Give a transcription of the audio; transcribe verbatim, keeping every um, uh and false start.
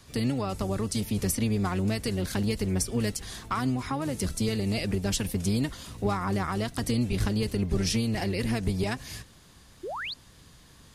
وتورطه في تسريب معلومات للخلية المسؤولة عن محاولة اغتيال النائب رضا شرف الدين وعلى علاقة بخلية البرجين الإرهابية.